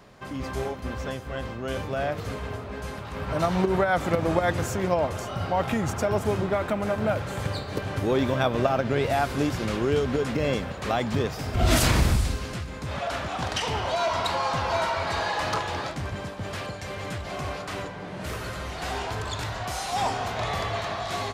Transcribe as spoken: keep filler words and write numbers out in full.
Keith Ford from the Saint Francis Red Flash. And I'm Lou Radford of the Wagner Seahawks. Marquise, tell us what we got coming up next. Well, you're going to have a lot of great athletes and a real good game like this.